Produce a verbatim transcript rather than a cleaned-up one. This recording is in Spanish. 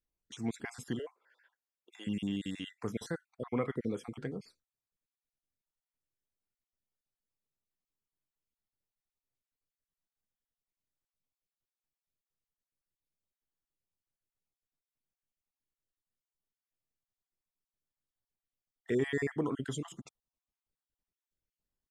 pues, música de ese estilo. Y pues no sé, ¿alguna recomendación que tengas? Eh, bueno, lo que suelo escuchar